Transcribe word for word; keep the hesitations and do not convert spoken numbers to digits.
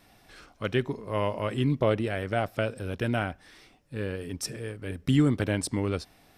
Og, det, og, og InBody er i hvert fald, altså den er øh, en bioimpedansmåler,